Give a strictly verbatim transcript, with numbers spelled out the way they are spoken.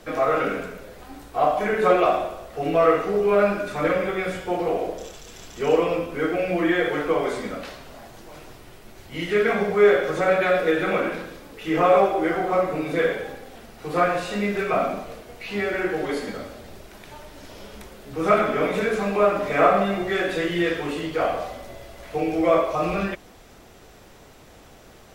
발언을 앞뒤를 잘라 본말을 후두하는 전형적인 수법으로 여론 왜곡몰이에 몰두하고 있습니다. 이재명 후보의 부산에 대한 애정을 비하로 왜곡한 공세에 부산 시민들만 피해를 보고 있습니다. 부산은 명실을 상부한 대한민국의 제이의 도시이자 동북아 관문